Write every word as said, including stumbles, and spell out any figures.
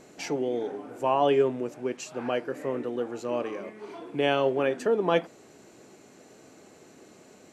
actual volume with which the microphone delivers audio. Now, when I turn the mic